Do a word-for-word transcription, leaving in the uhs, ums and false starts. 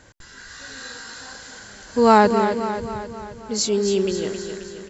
ладно извини меня